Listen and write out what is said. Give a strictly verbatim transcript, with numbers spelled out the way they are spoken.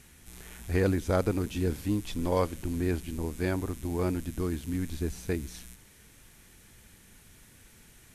realizada no dia vinte e nove do mês de novembro do ano de dois mil e dezesseis.